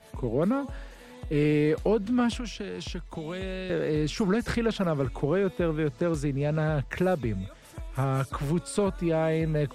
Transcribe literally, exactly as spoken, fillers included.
קורונה. עוד משהו ש, שקורה, שוב, לא התחיל השנה, אבל קורה יותר ויותר, זה עניין הקלאבים. הקבוצות יין,